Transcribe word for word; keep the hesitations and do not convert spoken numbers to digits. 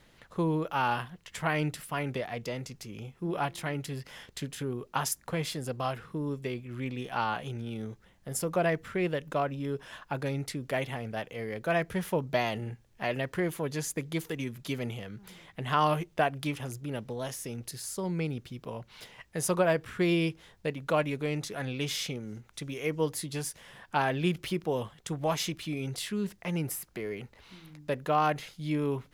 who are trying to find their identity, who are trying to, to, to ask questions about who they really are in you. And so, God, I pray that, God, you are going to guide her in that area. God, I pray for Ben, and I pray for just the gift that you've given him mm-hmm. and how that gift has been a blessing to so many people. And so, God, I pray that, God, you're going to unleash him to be able to just uh, lead people to worship you in truth and in spirit. Mm-hmm. That, God, you